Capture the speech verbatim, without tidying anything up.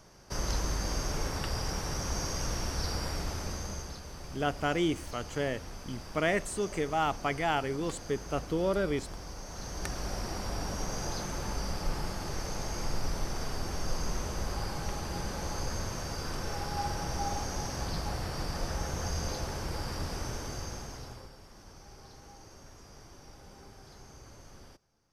La tariffa, cioè il prezzo che va a pagare lo spettatore rispetto